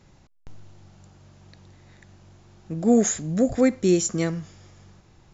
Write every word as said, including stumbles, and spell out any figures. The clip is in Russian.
гуф буквы песня